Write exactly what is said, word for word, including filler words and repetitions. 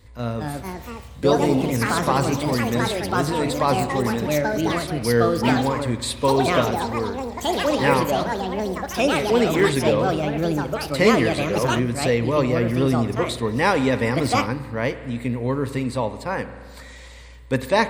of building an expository ministry. This is an expository ministry where we want to expose God's Word. Now, ten, twenty years ago, ten years ago, we would say, well, yeah, you really need a bookstore. Now you have Amazon, right? You can order things all the time. But the fact